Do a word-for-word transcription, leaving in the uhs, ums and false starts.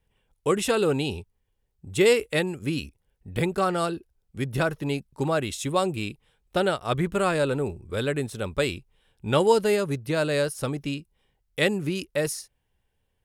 ఒడిశాలోని జెఎన్వి ఢెంకానాల్ విద్యార్థిని కుమారి శివాంగి తన అభిప్రాయాలను వెల్లడించడంపై నవోదయ విద్యాలయ సమితి ఎన్విఎస్